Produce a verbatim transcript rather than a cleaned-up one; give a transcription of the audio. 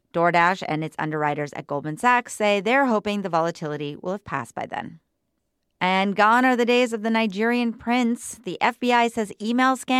DoorDash and its underwriters at Goldman Sachs say they're hoping the volatility will have passed by then. And gone are the days of the Nigerian prince. The F B I says email scams